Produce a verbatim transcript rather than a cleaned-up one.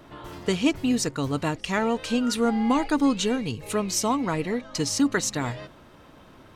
the hit musical about Carole King's remarkable journey from songwriter to superstar.